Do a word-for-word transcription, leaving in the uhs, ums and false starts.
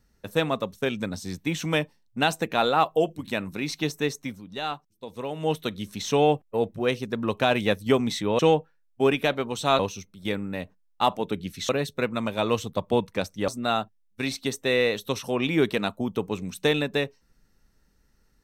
θέματα που θέλετε να συζητήσουμε. Να είστε καλά όπου και αν βρίσκεστε, στη δουλειά, στο δρόμο, στον Κηφισό, όπου έχετε μπλοκάρει για δυόμιση ώρες. Μπορεί κάποιοι από εσάς, όσους πηγαίνουν από τον Κηφισό, πρέπει να μεγαλώσω τα podcast για να βρίσκεστε στο σχολείο και να ακούτε όπως μου στέλνετε.